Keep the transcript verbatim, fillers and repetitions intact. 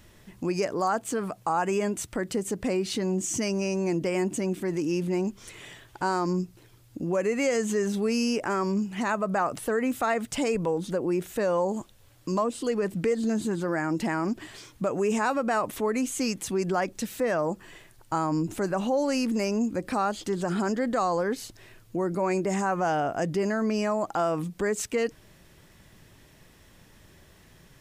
We get lots of audience participation, singing and dancing for the evening. Um, what it is, is we um, have about thirty-five tables that we fill, mostly with businesses around town, but we have about forty seats we'd like to fill. Um, for the whole evening, the cost is one hundred dollars. We're going to have a, a dinner meal of brisket,